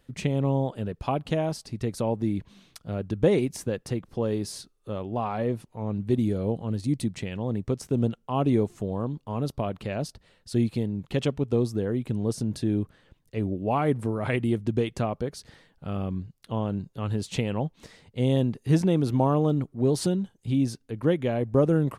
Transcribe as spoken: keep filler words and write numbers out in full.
channel and a podcast. He takes all the uh, debates that take place uh, live on video on his YouTube channel, and he puts them in audio form on his podcast, so you can catch up with those there. You can listen to a wide variety of debate topics um, on on his channel. And his name is Marlon Wilson. He's a great guy, brother in